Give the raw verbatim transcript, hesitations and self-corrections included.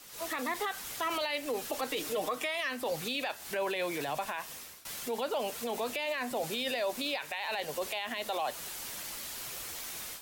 ค่ะถ้าถ้าทำอะไรหนูปกติหนูก็แก้งานส่งพี่แบบเร็วๆอยู่แล้วปะคะหนูก็ส่งหนูก็แก้งานส่งพี่เร็วพี่อยากได้อะไรหนูก็แก้ให้ตลอด